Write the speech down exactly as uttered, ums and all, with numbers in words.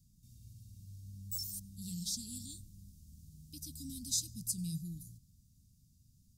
Ja, Sha'ira? Bitte Commander Shepard zu mir hoch.